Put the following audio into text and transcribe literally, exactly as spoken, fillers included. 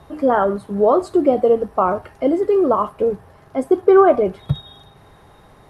The clowns waltzed together in the park, eliciting laughter as they pirouetted.